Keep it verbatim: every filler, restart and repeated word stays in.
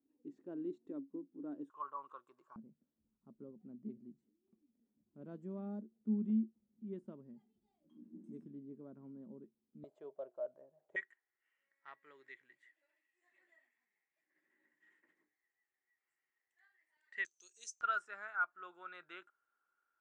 इसका लिस्ट आपको पूरा स्क्रॉल डाउन करके दिखा रहे हैं, आप लोग अपना देख लीजिए। रजवार, तूरी, ये सब है, देख लीजिए एक बार हमें और नीचे ऊपर कर दे रहे हैं, ठीक, आप लोग देख लीजिए, ठीक। तो इस तरह से है, आप लोगों ने देख